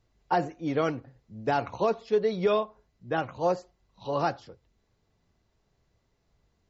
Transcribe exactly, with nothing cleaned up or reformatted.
از ایران درخواست شده یا درخواست خواهد شد.